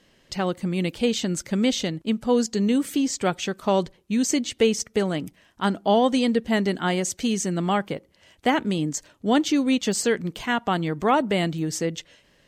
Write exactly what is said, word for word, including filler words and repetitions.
Telecommunications Commission imposed a new fee structure called usage-based billing on all the independent I S Ps in the market. That means once you reach a certain cap on your broadband usage,